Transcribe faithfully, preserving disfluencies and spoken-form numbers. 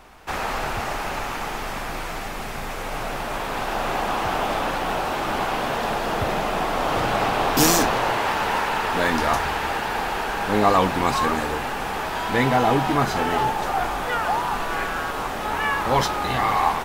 Venga. Venga la última Semedo. Venga la última Semedo. ¡Hostia!